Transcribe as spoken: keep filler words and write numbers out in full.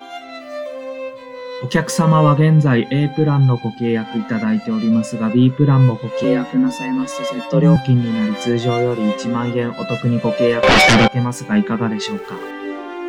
お客様は現在 A プランのご契約いただいておりますが B プランもご契約なさいますとセット料金になり通常よりいちまんえんお得にご契約いただけますがいかがでしょうか。